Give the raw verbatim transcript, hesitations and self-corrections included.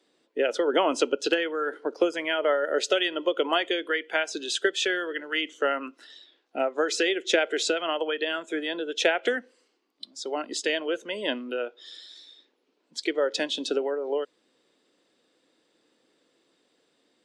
Yeah, that's where we're going. So, but today we're we're closing out our, our study in the book of Micah, a great passage of Scripture. We're going to read from uh, verse eight of chapter seven all the way down through the end of the chapter. So why don't you stand with me and uh, let's give our attention to the word of the Lord.